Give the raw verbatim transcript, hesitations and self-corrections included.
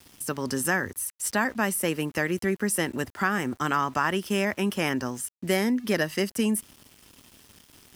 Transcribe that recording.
desserts. Start by saving thirty-three percent with Prime on all body care and candles. Then get a fifteen